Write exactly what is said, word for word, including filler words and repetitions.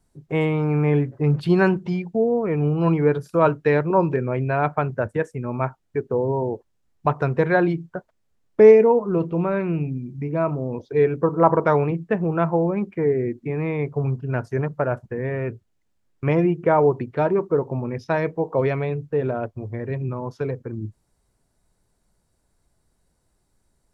en el, en China antiguo, en un universo alterno donde no hay nada fantasía, sino más que todo bastante realista, pero lo toman, digamos, el, pro- la protagonista es una joven que tiene como inclinaciones para ser médica, boticario, pero como en esa época obviamente las mujeres no se les permitía.